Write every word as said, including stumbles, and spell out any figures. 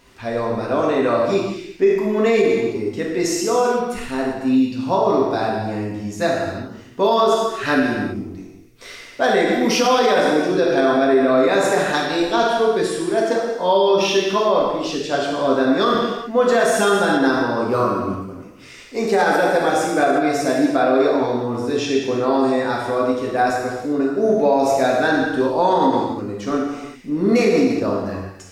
پیامبران الهی به گونه‌ای بوده که بسیاری تردیدها رو برمی‌انگیزند، باز همین بوده. بله، گوشه‌هایی از وجود پیامبر الهی است که حقیقت رو به صورت آشکار پیش چشم آدمیان مجسم و نمایان می‌کنه. این که حضرت مسیح بر روی صلیب برای آمرزش گناه افرادی که دست به خون او باز کردن دعا می‌کنه، چون نمی‌دانند